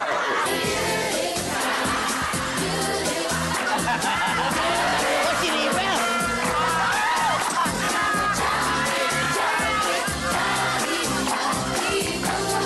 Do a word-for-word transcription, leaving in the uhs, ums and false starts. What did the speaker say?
What's in your mouth?